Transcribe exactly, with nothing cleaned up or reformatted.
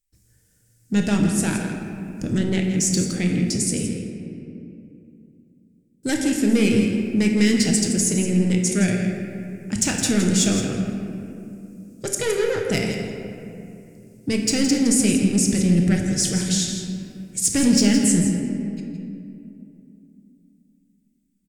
My bum sat, but my neck was still craning to see. Lucky for me, Meg Manchester was sitting in the next row. I tapped her on the shoulder. "What's going on up there?" Meg turned in the seat and whispered in a breathless rush, "It's Betty Jansen."